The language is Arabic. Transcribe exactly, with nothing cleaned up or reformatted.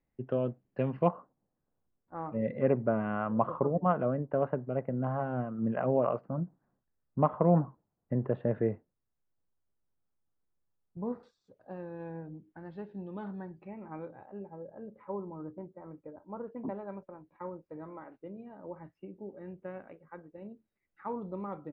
بتقعد تنفخ. اه. آه، قربة مخرومة، لو انت واخد بالك انها من الاول اصلا مخرومة. انت شايف ايه؟ بص، آه انا شايف انه مهما كان، على الاقل على الاقل تحاول مرتين تعمل كده، مرتين ثلاثه مثلا، تحاول تجمع الدنيا، واحد فيكو انت اي حد تاني، حاولوا تجمعوا الدنيا.